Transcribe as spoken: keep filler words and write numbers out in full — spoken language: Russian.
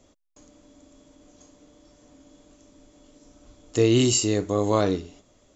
таисия повалий